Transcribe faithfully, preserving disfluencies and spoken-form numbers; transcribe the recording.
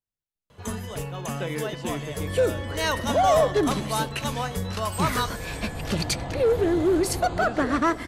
คนสวยก็ว่าสวยบ่ได้แนวคำโลคำหวานคำอ้อยบอกว่ามักGet loose, Papa.